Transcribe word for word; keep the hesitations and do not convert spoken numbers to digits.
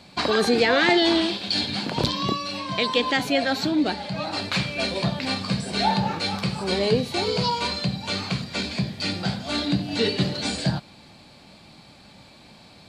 ¿Cómo se llama el, el que está haciendo zumba? ¿Cómo le dicen?